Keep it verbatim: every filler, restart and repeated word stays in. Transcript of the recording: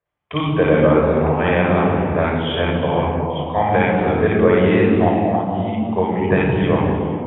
Toutes les bases Montréal d'Algebra complexes déployées sont anti-commutatives.